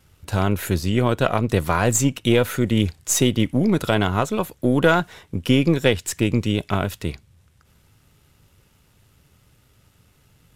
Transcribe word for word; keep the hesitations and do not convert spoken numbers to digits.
Für Sie heute Abend der Wahlsieg eher für die C D U mit Rainer Haseloff oder gegen rechts, gegen die AfD?